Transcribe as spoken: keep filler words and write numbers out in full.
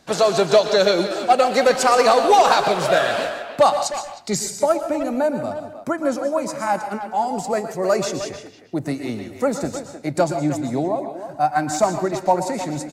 Episodes of Doctor Who, I don't give a tally-ho what happens there. But, despite being a member, Britain has always had an arm's-length relationship with the E U. For instance, it doesn't use the euro, uh, and some British politicians